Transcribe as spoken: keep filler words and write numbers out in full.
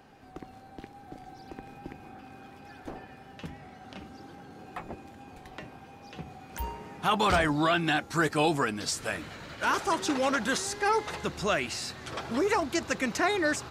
How about I run that prick over in this thing? I thought you wanted to scope the place. We don't get the containers,